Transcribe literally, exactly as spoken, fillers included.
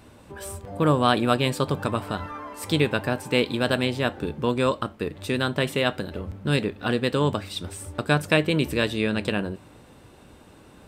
コロンは岩元素特化バッファー。スキル爆発で岩ダメージアップ、防御アップ、中断耐性アップなど、ノエル、アルベドをバフします。爆発回転率が重要なキャラなので、